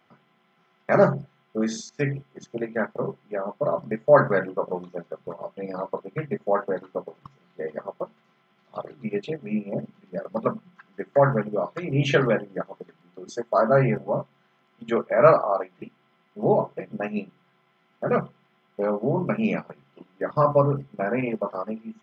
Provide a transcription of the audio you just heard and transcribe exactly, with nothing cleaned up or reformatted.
है ना। तो इससे इसके लिए क्या करो, यहाँ पर आप डिफॉल्ट वैल्यू का प्रोविजन कर दो। आपने यहाँ पर देखिए डिफॉल्ट वैल्यू का प्रोविजन किया है, यहाँ पर R D H A V N D R, मतलब डिफॉल्ट वैल्यू आपने इनिशियल वैल्यू यहाँ पर लिखी। तो इससे फायदा ये हुआ कि जो एरर आ रही थी वो आपने नहीं, है ना, वो नहीं आ रही। तो यहाँ पर मैंने ये बताने की